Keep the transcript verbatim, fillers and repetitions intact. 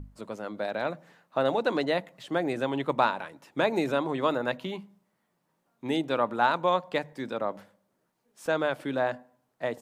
azok az emberrel, hanem oda megyek, és megnézem mondjuk a bárányt. Megnézem, hogy van-e neki négy darab lába, kettő darab szeme, füle, egy